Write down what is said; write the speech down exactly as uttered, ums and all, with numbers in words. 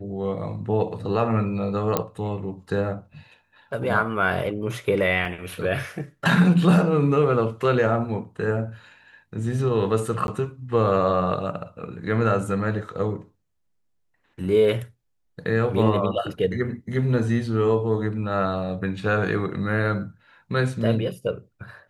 وطلعنا من دوري أبطال وبتاع. طب يا عم ايه المشكلة يعني مش فاهم. طلعنا من دوري الأبطال يا عم وبتاع. زيزو بس الخطيب آه، جامد على الزمالك أوي. ليه؟ إيه مين اللي مين يابا. اللي قال كده؟ جب- جبنا زيزو يابا، وجبنا بن شرقي وإمام ما طب يا اسطى،